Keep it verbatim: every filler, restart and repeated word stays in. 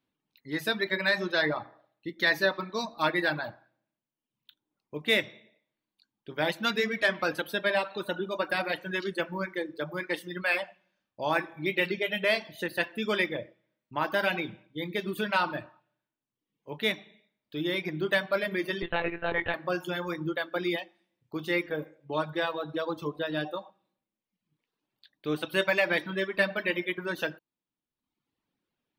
ये सब रिकॉग्नाइज हो जाएगा कि कैसे अपन को आगे जाना है। ओके, तो वैष्णो देवी टेम्पल, सबसे पहले आपको सभी को पता है वैष्णो देवी जम्मू एंड जम्मू एंड कश्मीर में है और ये डेडिकेटेड है शक्ति को लेकर, माता रानी, ये इनके दूसरे नाम है। ओके, तो ये एक हिंदू टेम्पल है, मेजरली सारे सारे टेम्पल जो है वो हिंदू टेम्पल ही है, कुछ एक बौद्ध गया बौद्ध गया को छोड़ दिया जाए तो तो सबसे पहले Vaishno Devi temple dedicated to the शक्ति।